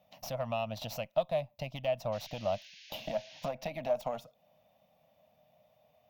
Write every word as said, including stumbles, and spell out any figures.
So her mom is just like, okay, take your dad's horse. Good luck. Yeah, it's like, take your dad's horse.